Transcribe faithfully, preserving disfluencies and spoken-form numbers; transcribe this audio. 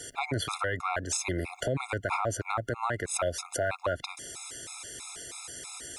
I was very glad to see me. Told me that the house had not been like itself since I had left.